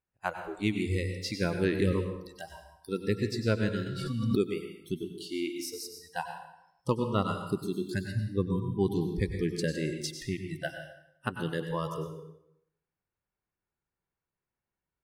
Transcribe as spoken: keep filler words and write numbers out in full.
알아보기 위해 지갑을 열어봅니다. 그런데 그 지갑에는 현금이 두둑히 있었습니다. 더군다나 그 두둑한 현금은 모두 백 불짜리 지폐입니다. 한눈에 보아도